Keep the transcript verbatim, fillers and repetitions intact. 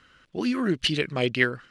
Will you repeat it, my dear?